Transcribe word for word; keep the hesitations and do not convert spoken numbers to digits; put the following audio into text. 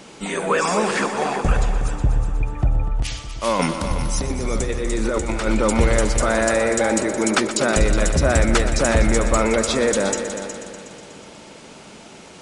Yewe move your bomb, brother. Um, singimabelekeza kumanda muyazifaya kanti kundithayila time ye time yobanga cheddar.